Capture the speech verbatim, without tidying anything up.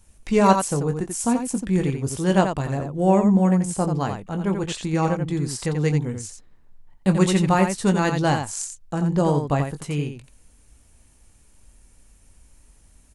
Piazza with its sights of beauty was lit up by that warm morning sunlight under which the autumn dew still lingers, and which invites to an idlesse undulled by fatigue.